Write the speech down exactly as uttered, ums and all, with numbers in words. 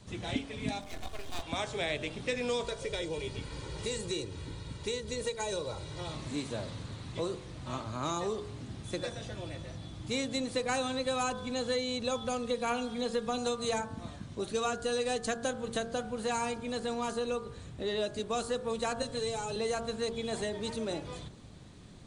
सिकाई के लिए आप यहाँ पर मार्च में आए थे, कितने दिनों तक सिकाई होनी थी? तीस दिन तीस दिन सिकाई होगा। हाँ जी सर। और हाँ हाँ सेशन होने थे। तीस दिन सिकाई होने के बाद किने से लॉकडाउन के कारण किने से बंद हो गया। उसके बाद चले गए छतरपुर। छतरपुर से आए किने से, वहाँ से लोग बस से पहुँचाते थे, ले जाते थे किने से बीच में।